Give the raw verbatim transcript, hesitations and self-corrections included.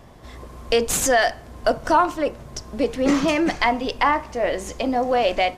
It's a, a conflict between him and the actors in a way that